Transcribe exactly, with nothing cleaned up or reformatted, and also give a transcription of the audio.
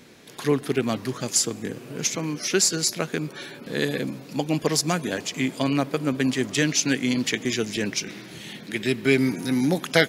Król, który ma ducha w sobie. Zresztą wszyscy ze strachem y, mogą porozmawiać i on na pewno będzie wdzięczny i im się kiedyś odwdzięczy. Gdybym mógł tak